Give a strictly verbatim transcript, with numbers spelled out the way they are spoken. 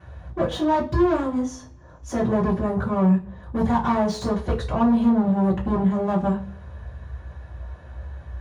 "What shall I do, Alice?" said Lady Glencora, with her eyes still fixed on him who had been her lover.